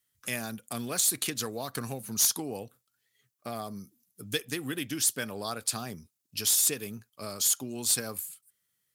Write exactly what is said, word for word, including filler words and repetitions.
And unless the kids are walking home from school, um, they, they really do spend a lot of time just sitting. Uh, schools have